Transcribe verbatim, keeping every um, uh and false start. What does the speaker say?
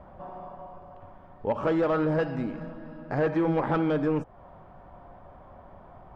وخير الهدي هدي محمد